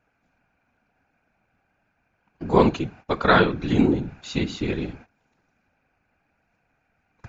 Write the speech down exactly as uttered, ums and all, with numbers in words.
гонки по краю длинный все серии